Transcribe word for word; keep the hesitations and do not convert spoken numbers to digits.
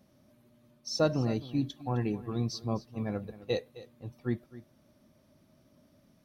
Suddenly a huge quantity of green smoke came out of the pit, and three